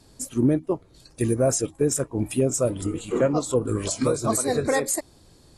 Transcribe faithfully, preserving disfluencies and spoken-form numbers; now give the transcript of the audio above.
instrumento que le da certeza, confianza a los mexicanos sobre los resultados electorales.